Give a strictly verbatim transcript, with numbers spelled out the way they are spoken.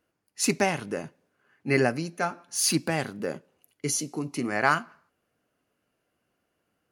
Si perde, nella vita si perde e si continuerà